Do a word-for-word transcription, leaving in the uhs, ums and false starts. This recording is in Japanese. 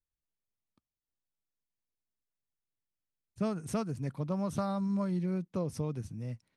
そう、そうですね。子供さんもいると、そうですね。